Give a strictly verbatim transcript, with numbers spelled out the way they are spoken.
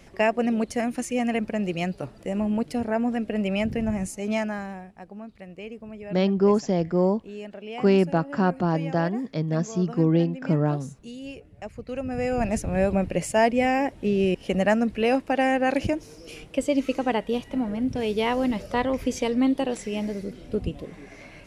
Acá ponen mucho énfasis en el emprendimiento. Tenemos muchos ramos de emprendimiento y nos enseñan a, a cómo emprender y cómo llevar una empresa. Mango sago, kue baka pandan, and nasi goreng kerang. Y a futuro me veo en eso, me veo como empresaria y generando empleos para la región. ¿Qué significa para ti este momento de ya, bueno, estar oficialmente recibiendo tu, tu título?